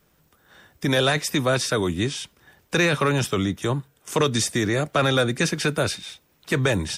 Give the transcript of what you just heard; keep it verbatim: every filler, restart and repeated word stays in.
την ελάχιστη βάση εισαγωγής, τρία χρόνια στο Λύκειο, φροντιστήρια, πανελλαδικές εξετάσεις. Και μπαίνεις.